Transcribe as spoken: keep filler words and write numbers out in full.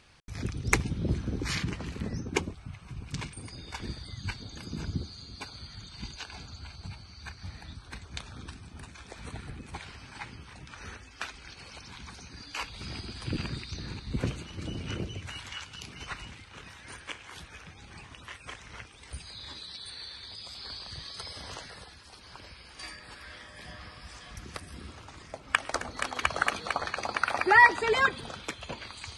Salute!